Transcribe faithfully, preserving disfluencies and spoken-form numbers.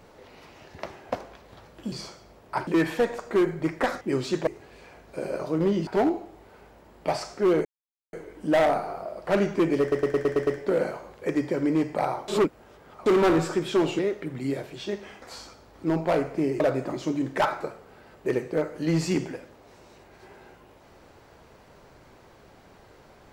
Le fait que des cartes, mais aussi euh, remises, parce que la qualité des lecteurs est déterminée par seulement l'inscription publiée, affichée, n'ont pas été la détention d'une carte des lecteurs lisible.